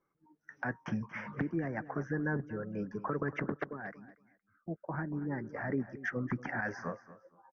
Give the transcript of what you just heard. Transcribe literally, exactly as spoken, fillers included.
Ati “Biriya yakoze nabyo ni igikorwa cy'ubutwari nk'uko hano i Nyange hari igicumbi cyazo